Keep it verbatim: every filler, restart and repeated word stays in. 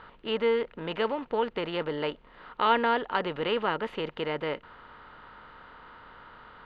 இது மிகவும் போல் தெரியவில்லை, ஆனால் அது விரைவாக சேர்க்கிறது.